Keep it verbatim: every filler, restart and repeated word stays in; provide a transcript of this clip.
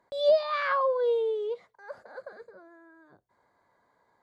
Yowie!